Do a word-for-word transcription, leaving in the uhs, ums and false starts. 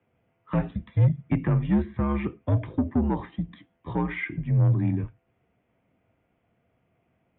Rakiki est un vieux singe anthropomorphique proche du mandrill.